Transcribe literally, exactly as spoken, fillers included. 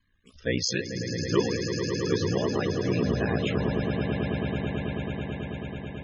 Face it, do it. It's more like being natural.